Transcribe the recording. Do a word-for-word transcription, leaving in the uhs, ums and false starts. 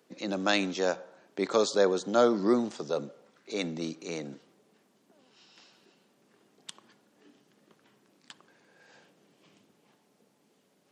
in a manger because there was no room for them in the inn.